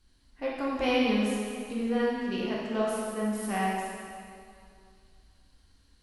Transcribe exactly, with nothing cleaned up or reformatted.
Her companions evidently had lost themselves.